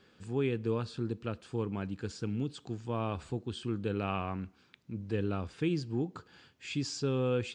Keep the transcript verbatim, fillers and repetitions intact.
voie de o astfel de platformă, adică să muți cumva focusul de la, de la Facebook și să, și